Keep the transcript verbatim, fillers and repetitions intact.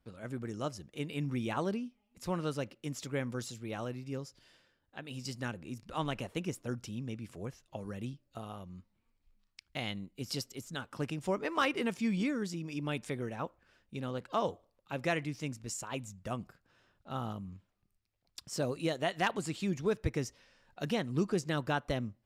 Everybody loves him. In in reality, it's one of those like Instagram versus reality deals. I mean, he's just not. A, he's on like I think his third team, maybe fourth already. Um, and it's just it's not clicking for him. It might in a few years. He he might figure it out. You know, like oh, I've got to do things besides dunk. Um, so yeah, that that was a huge whiff because again, Luka's now got them